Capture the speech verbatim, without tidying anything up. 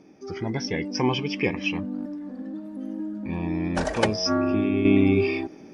Cóż, no bez jaj. Co może być pierwsze? Yy, polskich...